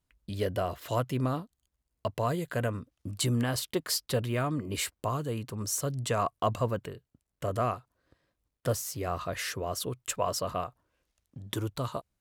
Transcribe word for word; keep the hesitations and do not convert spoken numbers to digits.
यदा ऴातिमा अपायकरं जिम्नास्टिक्स् चर्यां निष्पादयितुं सज्जा अभवत् तदा तस्याः श्वासोच्छ्वासः द्रुतः।